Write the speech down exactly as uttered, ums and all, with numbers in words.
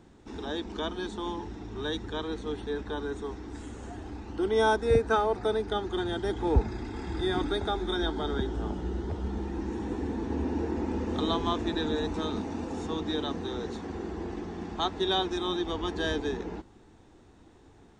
Subscribe कर रहे सो, like कर रहे सो, शेयर कर रहे सो। दुनिया आती ही था औरतें नहीं काम करने, देखो ये औरतें काम करने पर वही था। अल्लाह माफी दे था सऊदी अरब दे विच हक हिलाल दी रोजी बाबा जाए दे।